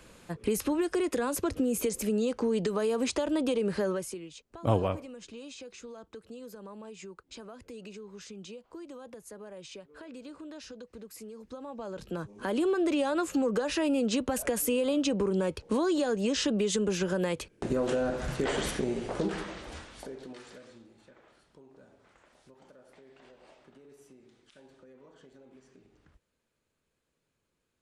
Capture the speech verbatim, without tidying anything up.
Республикари транспорт министерствине куйду ваявыштарна дере Михаил Васильевич. Пала подемашле шак шулап токне узама майжук. Шавахта иги жулгушинже куйдува датса бараща. Хальдери хунда шодок продуксине хуплама балыртна. Али Мандриянов Мургаш айненжи паскасы еленже бурнать. Вол ял еші бежім быжығанать. Ялда фельдшерский пункт. Стоит ему учреждение пункта. Доктора стоит поделиться, что они такое блок, что они близкие.